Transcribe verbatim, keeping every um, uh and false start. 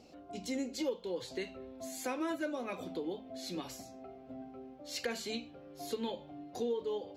一日を通して様々なことをします。しかし、その行動、